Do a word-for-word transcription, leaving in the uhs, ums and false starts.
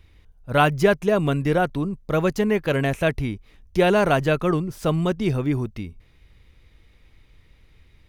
राज्यातल्या मंदिरातून प्रवचने करण्यासाठी त्याला राजाकडून संमती हवी होती.